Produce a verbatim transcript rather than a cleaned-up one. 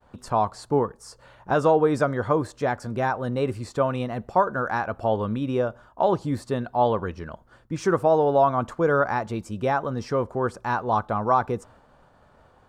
Talk Sports. As always, I'm your host, Jackson Gatlin, native Houstonian and partner at Apollo Media, all Houston, all original. Be sure to follow along on Twitter at J T Gatlin, the show, of course, at Locked On Rockets.